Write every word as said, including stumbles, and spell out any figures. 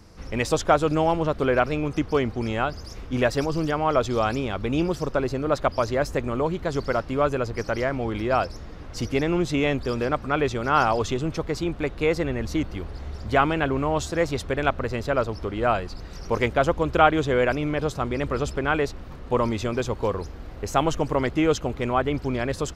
En estos casos no vamos a tolerar ningún tipo de impunidad y le hacemos un llamado a la ciudadanía. Venimos fortaleciendo las capacidades tecnológicas y operativas de la Secretaría de Movilidad. Si tienen un incidente donde hay una persona lesionada o si es un choque simple, quédense en el sitio. Llamen al uno dos tres y esperen la presencia de las autoridades, porque en caso contrario se verán inmersos también en procesos penales por omisión de socorro. Estamos comprometidos con que no haya impunidad en estos